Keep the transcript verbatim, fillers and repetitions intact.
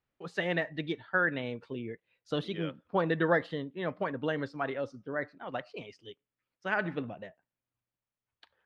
saying that to get her name cleared, so she yeah. can point in the direction, you know, point the blame in somebody else's direction. I was like, she ain't slick. So how do you feel about that?